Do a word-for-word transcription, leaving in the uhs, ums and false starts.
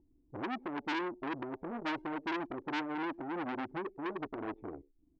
Recycling એ બાકીની recycling પ્રક્રિયાઓની કામગીરીથી અલગ પડે છે.